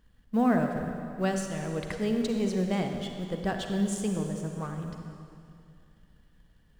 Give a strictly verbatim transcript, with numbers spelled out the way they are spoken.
Moreover, Wessner would cling to his revenge with the Dutchman's singleness of mind.